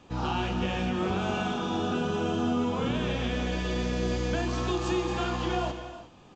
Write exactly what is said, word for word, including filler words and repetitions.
I can run away. Mensen, tot ziens, dankjewel.